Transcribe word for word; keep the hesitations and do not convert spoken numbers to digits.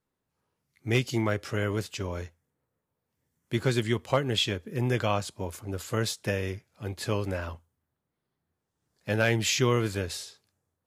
making my prayer with joy, because of your partnership in the gospel from the first day until now. And I am sure of this,